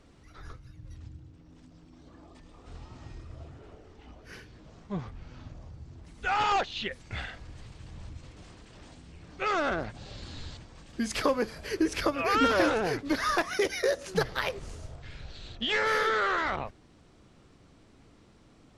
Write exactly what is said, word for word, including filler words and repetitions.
Oh shit! Uh. He's coming! He's coming! Uh. Nice! Nice! Yeah!